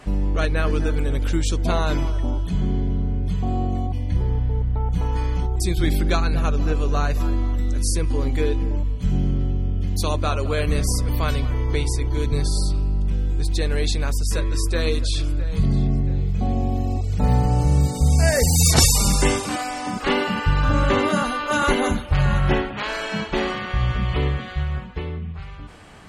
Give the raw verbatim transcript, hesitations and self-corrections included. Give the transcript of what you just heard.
Right now we're living in a crucial time. It seems we've forgotten how to live a life that's simple and good. It's all about awareness and finding basic goodness. This generation has to set the stage. Hey!